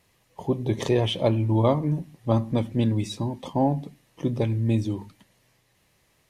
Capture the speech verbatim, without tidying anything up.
Route de Créache-Allouarn, vingt-neuf mille huit cent trente Ploudalmézeau